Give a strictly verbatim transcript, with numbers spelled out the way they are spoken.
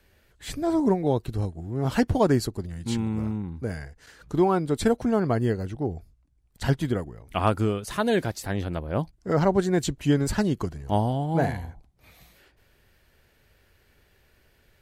신나서 그런 것 같기도 하고 하이퍼가 돼 있었거든요, 이 친구가. 음. 네, 그동안 저 체력 훈련을 많이 해가지고 잘 뛰더라고요. 아, 그 산을 같이 다니셨나 봐요? 할아버지네 집 뒤에는 산이 있거든요. 아. 네.